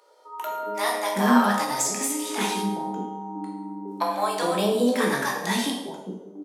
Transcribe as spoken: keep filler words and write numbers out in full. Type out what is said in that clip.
なんだか慌ただしく過ぎた日、思い通りにいかなかった日、